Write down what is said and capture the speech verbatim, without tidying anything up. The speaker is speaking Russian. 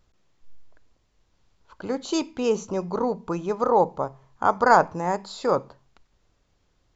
включи песню группы европа обратный отсчет